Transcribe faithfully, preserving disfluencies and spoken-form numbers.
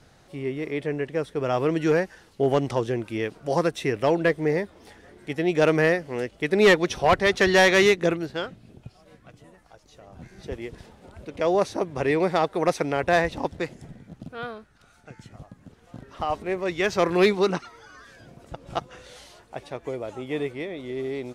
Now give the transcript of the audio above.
की है, ये एट हंड्रेड का, उसके बराबर में जो है वो वन थाउजेंड की है। बहुत अच्छी है, राउंड नेक में है। कितनी गर्म है, कितनी है, कुछ हॉट है, चल जाएगा ये गर्म से। हाँ अच्छा चलिए, तो क्या हुआ, सब भरे हुए हैं, आपका बड़ा सन्नाटा है शॉप पे। हाँ अच्छा, आपने बस यस और नो ही बोला। अच्छा कोई बात नहीं, ये देखिए ये